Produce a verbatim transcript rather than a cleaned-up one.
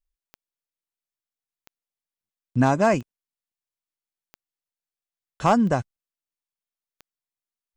長い、噛んだ、